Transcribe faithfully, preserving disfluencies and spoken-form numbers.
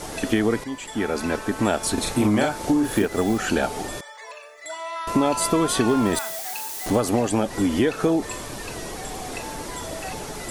и воротнички размер пятнадцать и мягкую фетровую шляпу. пятнадцатого сего месяца. Возможно, уехал